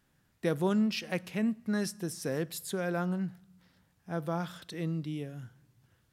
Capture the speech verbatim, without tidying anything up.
Der Wunsch, Erkenntnis des Selbst zu erlangen, erwacht in dir.